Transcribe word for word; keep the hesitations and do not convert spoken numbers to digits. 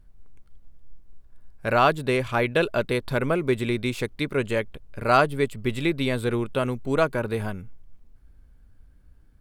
ਰਾਜ ਦੇ ਹਾਈਡਲ ਅਤੇ ਥਰਮਲ ਬਿਜਲੀ ਦੀ ਸ਼ਕਤੀ ਪ੍ਰੋਜੈਕਟ ਰਾਜ ਵਿੱਚ ਬਿਜਲੀ ਦੀਆਂ ਜ਼ਰੂਰਤਾਂ ਨੂੰ ਪੂਰਾ ਕਰਦੇ ਹਨ।